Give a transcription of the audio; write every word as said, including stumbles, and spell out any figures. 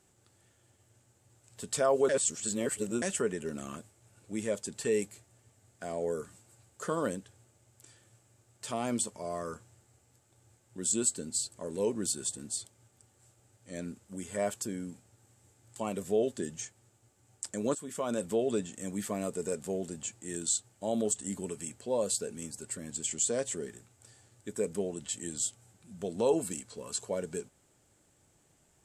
To tell whether it's saturated or not, we have to take our current times our resistance, our load resistance, and we have to find a voltage. And once we find that voltage and we find out that that voltage is almost equal to V plus, that means the transistor is saturated. If that voltage is below V plus, quite a bit